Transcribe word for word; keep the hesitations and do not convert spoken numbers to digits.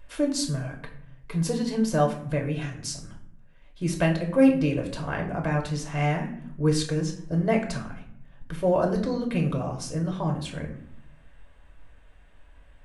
Prince Smirk considered himself very handsome. He spent a great deal of time about his hair, whiskers, and necktie before a little looking-glass in the harness room.